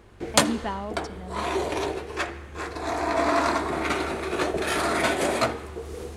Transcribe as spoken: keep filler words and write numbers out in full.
And he bowed to him.